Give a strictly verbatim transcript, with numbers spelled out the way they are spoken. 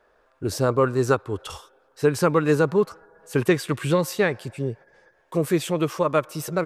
le symbole des apôtres. C'est le symbole des apôtres, c'est le texte le plus ancien, qui est une confession de foi baptismale